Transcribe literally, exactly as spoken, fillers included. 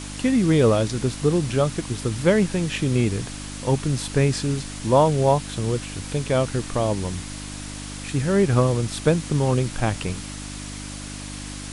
Kitty realized that this little junket was the very thing she needed: open spaces, long walks on which to think out her problem. She hurried home and spent the morning packing.